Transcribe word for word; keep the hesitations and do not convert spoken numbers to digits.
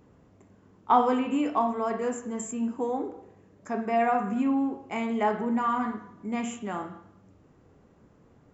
Our Lady of Lourdes Nursing Home, Canberra View and Laguna National.